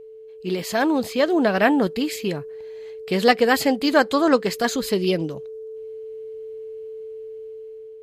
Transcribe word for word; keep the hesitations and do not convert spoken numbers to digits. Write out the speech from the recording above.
y les ha anunciado una gran noticia, que es la que da sentido a todo lo que está sucediendo.